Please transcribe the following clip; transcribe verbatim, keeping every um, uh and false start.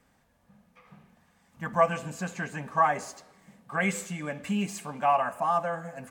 Dear brothers and sisters in Christ, grace to you and peace from God our Father and